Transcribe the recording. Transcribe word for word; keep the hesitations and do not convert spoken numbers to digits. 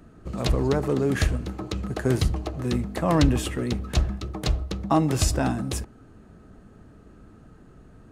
of a revolution, because the car industry understands